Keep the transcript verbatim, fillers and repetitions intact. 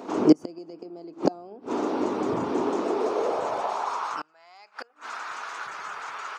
जिससे कि देखिए मैं लिखता हूँ मैक